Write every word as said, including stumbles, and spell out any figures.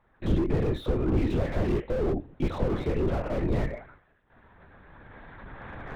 Líderes son Luis Lacalle Pou y Jorge Larrañaga.